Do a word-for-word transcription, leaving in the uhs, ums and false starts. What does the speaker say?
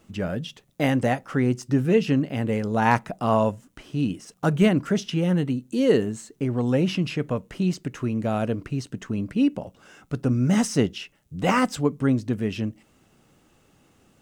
judged, and that creates division and a lack of peace. Again, Christianity is a relationship of peace between God and peace between people, but the message, that's what brings division.